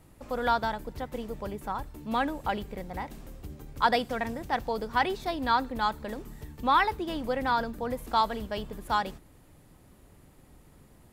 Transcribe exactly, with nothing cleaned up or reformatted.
பொருளாதார குற்றப்பிரிவு போலீசார் மனு அளித்திருந்தனர். அதைத் தொடர்ந்து தற்போது ஹரிஷை நான்கு நாட்களும் மாலத்தியை ஒரு நாளும் போலீஸ் காவலில் வைத்து விசாரி